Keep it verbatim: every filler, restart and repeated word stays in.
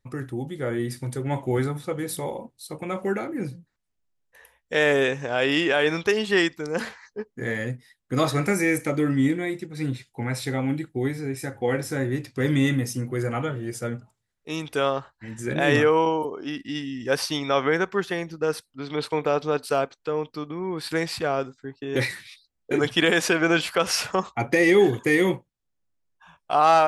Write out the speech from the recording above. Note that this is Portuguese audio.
Não perturbe, cara. E se acontecer alguma coisa, eu vou saber só, só quando acordar mesmo. É, aí, aí não tem jeito, né? É. Porque, nossa, quantas vezes tá dormindo aí, tipo assim, começa a chegar um monte de coisa, aí você acorda, você vai ver, tipo, é meme, assim, coisa nada a ver, sabe? Então, Aí aí desanima. eu, e, e, assim, noventa por cento das, dos meus contatos no WhatsApp estão tudo silenciado, porque eu não queria receber notificação. Até eu, até eu.